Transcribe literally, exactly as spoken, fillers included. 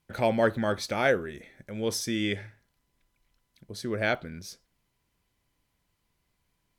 call Marky Mark's Diary, and we'll see. We'll see what happens.